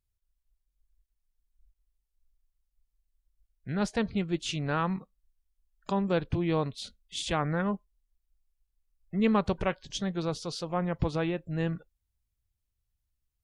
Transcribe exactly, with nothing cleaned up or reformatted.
Następnie wycinam, konwertując ścianę. Nie ma to praktycznego zastosowania poza jednym